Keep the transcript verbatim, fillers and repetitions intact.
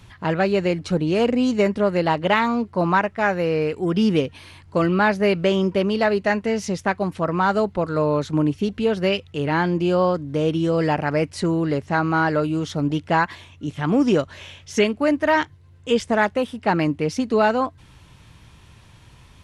al Valle del Chorierri, dentro de la gran comarca de Uribe. Con más de veinte mil habitantes, está conformado por los municipios de Erandio, Derio, Larrabetzu, Lezama, Loiu, Sondica y Zamudio. Se encuentra estratégicamente situado